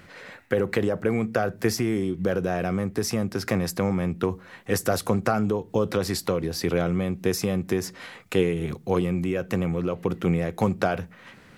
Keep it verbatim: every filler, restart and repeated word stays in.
pero quería preguntarte si verdaderamente sientes que en este momento estás contando otras historias, si realmente sientes que hoy en día tenemos la oportunidad de contar